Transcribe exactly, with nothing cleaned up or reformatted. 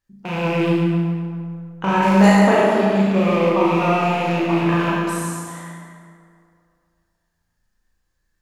And I met quite a few people online on apps.